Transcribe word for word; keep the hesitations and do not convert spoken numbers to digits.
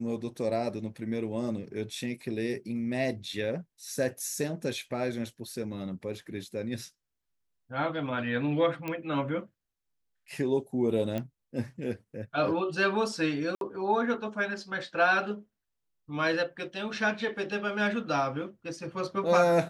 no meu doutorado, no primeiro ano, eu tinha que ler, em média, setecentas páginas por semana. Pode acreditar nisso? Ave Maria, eu não gosto muito não, viu? Que loucura, né? Ah, eu vou dizer a você, eu, eu- hoje eu estou fazendo esse mestrado, mas é porque eu tenho o chat G P T para me ajudar, viu? Porque se fosse para eu fazer, Ah,